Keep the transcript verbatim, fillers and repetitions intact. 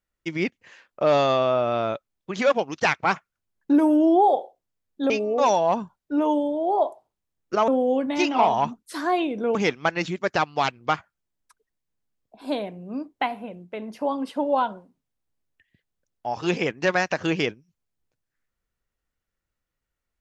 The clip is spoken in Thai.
ชีวิตเอ่อคุณคิดว่าผมรู้จักปะรู้รู้จริงเหรอรู้เรารู้แน่จริงเหรอนอนใช่รู้เห็นมันในชีวิตประจำวันปะเห็นแต่เห็นเป็นช่วงช่วงอ๋อคือเห็นใช่ไหมแต่คือเห็น